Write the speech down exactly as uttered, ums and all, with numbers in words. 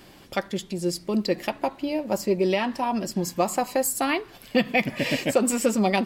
praktisch dieses bunte Krepppapier. Was wir gelernt haben, es muss wasserfest sein. Sonst ist es immer ganz